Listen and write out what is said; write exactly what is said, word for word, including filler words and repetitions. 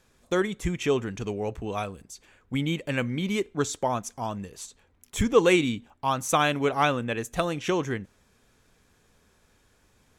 thirty-two children to the Whirlpool Islands. We need an immediate response on this. To the lady on Cyanwood Island that is telling children,